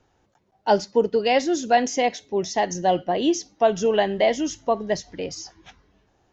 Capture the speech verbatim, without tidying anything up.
Els portuguesos van ser expulsats del país pels holandesos poc després.